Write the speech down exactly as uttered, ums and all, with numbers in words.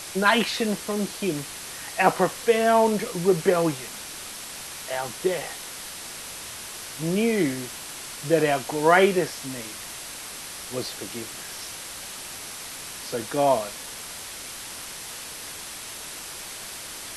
nation from him, our profound rebellion, our death, knew that our greatest need was forgiveness. So God